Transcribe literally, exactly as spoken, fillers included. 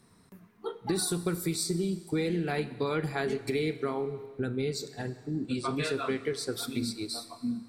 This superficially quail-like bird has grey-brown plumage and two easily separated subspecies.